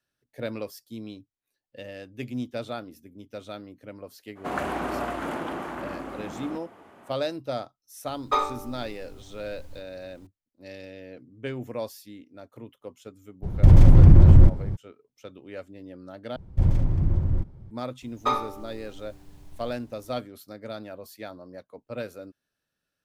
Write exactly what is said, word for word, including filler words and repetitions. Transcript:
kremlowskimi dygnitarzami, z dygnitarzami kremlowskiego reżimu. Falenta sam przyznaje, że był w Rosji na krótko przed wybuchem afery taśmowej, przed ujawnieniem nagrań. Marcin W. zeznaje, że Falenta zawiózł nagrania Rosjanom jako prezent